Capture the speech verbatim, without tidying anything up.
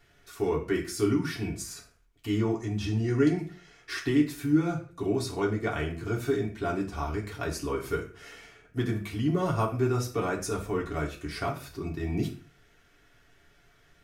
for Big Solutions. Geoengineering steht für großräumige Eingriffe in planetare Kreisläufe. Mit dem Klima haben wir das bereits erfolgreich geschafft und in nicht